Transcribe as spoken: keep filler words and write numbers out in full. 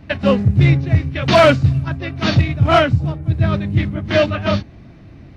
Those D Js get worse. I think I need a hearse up and down to keep it real like a